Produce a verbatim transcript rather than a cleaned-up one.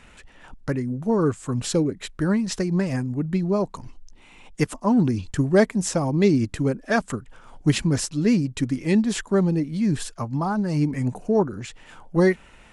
but a word from so experienced a man would be welcome, if only to reconcile me to an effort which must lead to the indiscriminate use of my name in quarters where